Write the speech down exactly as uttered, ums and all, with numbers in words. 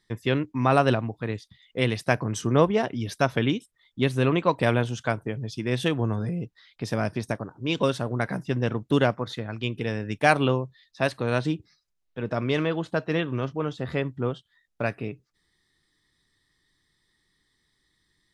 percepción mala de las mujeres. Él está con su novia y está feliz y es de lo único que habla en sus canciones. Y de eso, y bueno, de que se va de fiesta con amigos, alguna canción de ruptura por si alguien quiere dedicarlo, ¿sabes? Cosas así. Pero también me gusta tener unos buenos ejemplos para que